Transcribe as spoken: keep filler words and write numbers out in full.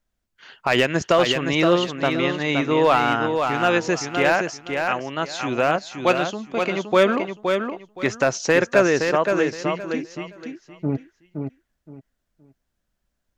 Allá en Estados Allá en Unidos Estados también Unidos he ido también a, he ido fui una vez a esquiar, esquiar a una ciudad, ciudad, bueno, es un pequeño, bueno, es un pueblo, pequeño pueblo que está cerca, que está de, cerca Salt Lake de Salt Lake City. City.